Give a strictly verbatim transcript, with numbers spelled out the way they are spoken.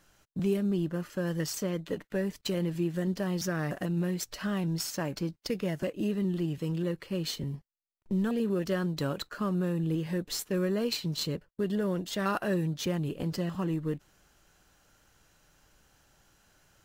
The amoeba further said that both Genevieve and Isaiah are most times sighted together, even leaving location. Nollywood Un dot com only hopes the relationship would launch our own Jenny into Hollywood.